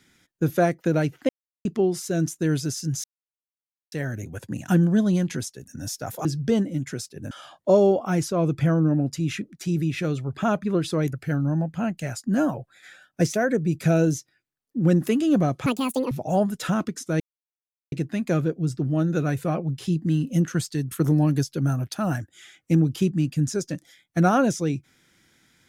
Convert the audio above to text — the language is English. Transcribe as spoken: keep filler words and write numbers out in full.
the fact that I think people sense there's a sincerity with me. I'm really interested in this stuff. I've been interested in, oh, I saw the paranormal t- T V shows were popular, so I had the paranormal podcast. No, I started because when thinking about podcasting, of all the topics that I could think of, it was the one that I thought would keep me interested for the longest amount of time and would keep me consistent. And honestly,